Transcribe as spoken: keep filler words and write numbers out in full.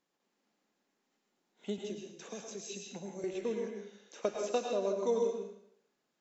митинг двадцать седьмого июля двадцатого года.